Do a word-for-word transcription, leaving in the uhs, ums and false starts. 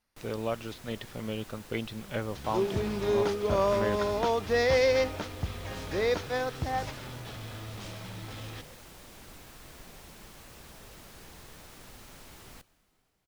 The largest Native American painting ever found in North America. Day, they felt happy.